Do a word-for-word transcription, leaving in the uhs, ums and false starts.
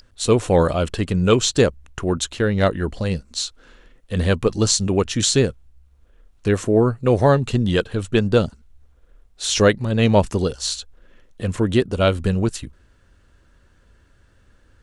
So far I have taken no step towards carrying out your plans, and have but listened to what you said. Therefore no harm can yet have been done. Strike my name off the list, and forget that I have been with you.